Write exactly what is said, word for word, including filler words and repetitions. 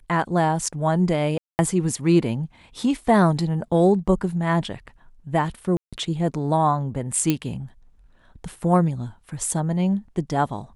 At last, one day, as he was reading, he found in an old book of magic that for which he had long been seeking, the formula for summoning the devil.